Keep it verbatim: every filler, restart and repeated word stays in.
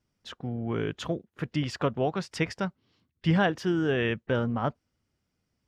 skulle øh, tro, fordi Scott Walkers tekster, de har altid øh, været meget